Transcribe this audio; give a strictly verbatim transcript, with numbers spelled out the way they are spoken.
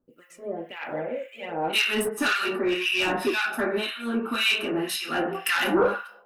Like something like that, right? Yeah. It was totally crazy. Yeah, she got pregnant really quick, and then she like got hooked.